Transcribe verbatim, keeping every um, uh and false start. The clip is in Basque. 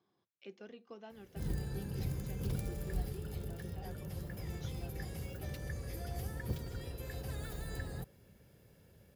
Etorriko da nortasunetik, hizkuntzatik, kulturatik eta horretarako komunikazioak.